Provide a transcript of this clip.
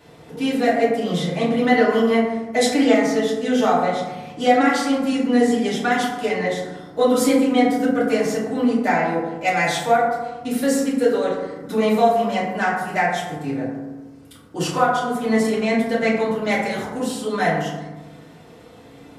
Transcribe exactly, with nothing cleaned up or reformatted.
A iniciativa atinge, em primeira linha, as crianças e os jovens e é mais sentido nas ilhas mais pequenas, onde o sentimento de pertença comunitário é mais forte e facilitador do envolvimento na atividade desportiva. Os cortes no financiamento também comprometem recursos humanos